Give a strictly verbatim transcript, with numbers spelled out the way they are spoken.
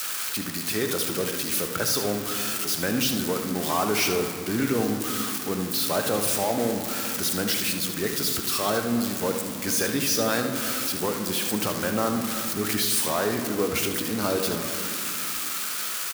Das bedeutet die Verbesserung des Menschen. Sie wollten moralische Bildung und Weiterformung des menschlichen Subjektes betreiben. Sie wollten gesellig sein. Sie wollten sich unter Männern möglichst frei über bestimmte Inhalte